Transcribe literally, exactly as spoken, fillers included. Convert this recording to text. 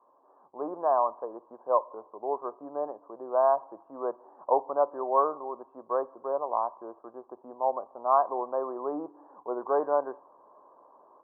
Leave now and say that you've helped us. So, Lord, for a few minutes, we do ask that you would open up your word, Lord, that you break the bread of life to us for just a few moments tonight. Lord, may we leave with a greater understanding